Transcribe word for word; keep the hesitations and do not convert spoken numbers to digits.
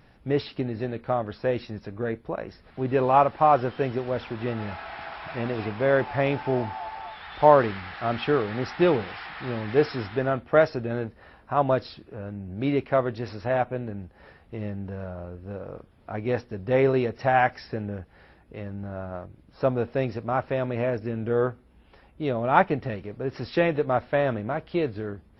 Michigan is in the conversation. It's a great place. We did a lot of positive things at West Virginia, and it was a very painful party, I'm sure, and it still is. You know, this has been unprecedented, how much uh, media coverage this has happened, and and uh, the I guess the daily attacks and the and uh, some of the things that my family has to endure. You know, and I can take it, but it's a shame that my family, my kids are